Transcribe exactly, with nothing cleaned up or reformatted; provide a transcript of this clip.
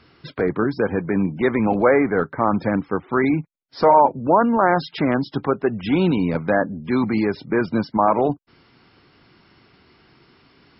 Newspapers that had been giving away their content for free saw one last chance to put the genie of that dubious business model